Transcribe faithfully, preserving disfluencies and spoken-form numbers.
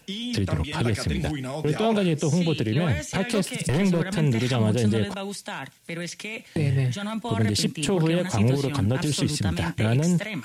드리도록 하겠습니다. 그리고 또 한 가지 또 홍보 드리면 팟캐스트 재생 버튼 누르자마자 이제 네네. 이제 십 초 후에 광고로 건너뛸 수 있습니다. 라는